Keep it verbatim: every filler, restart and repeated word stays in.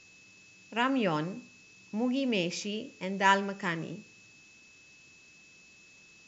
ramyeon, mugi meshi and dal makhani.